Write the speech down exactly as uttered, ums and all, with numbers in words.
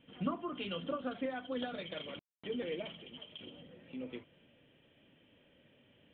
No porque Inostroza sea pues la reencarnación de Velázquez, sino que